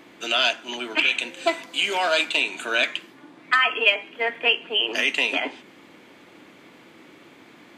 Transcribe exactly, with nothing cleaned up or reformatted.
the night when we were picking. You are eighteen, correct? I yes, just eighteen. eighteen. Yes.